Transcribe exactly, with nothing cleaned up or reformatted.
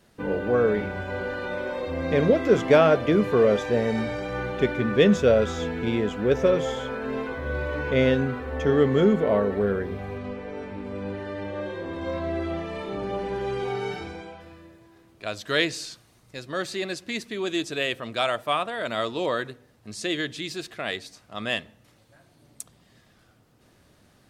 or worry. And what does God do for us then to convince us He is with us and to remove our worry? God's grace, His mercy, and His peace be with you today from God our Father and our Lord and Savior Jesus Christ. Amen.